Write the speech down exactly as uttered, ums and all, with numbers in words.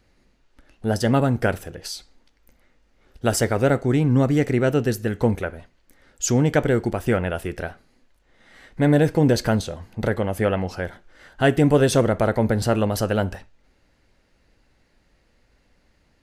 Las llamaban cárceles. La segadora Curie no había cribado desde el cónclave. Su única preocupación era Citra. «Me merezco un descanso», reconoció la mujer. «Hay tiempo de sobra para compensarlo más adelante».